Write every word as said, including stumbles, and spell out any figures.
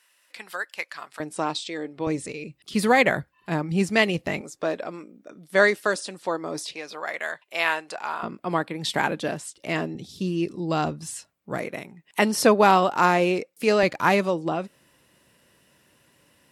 ConvertKit conference last year in Boise. He's a writer. Um, he's many things, but um, very first and foremost, he is a writer and um, a marketing strategist, and he loves writing. And so while I feel like I have a love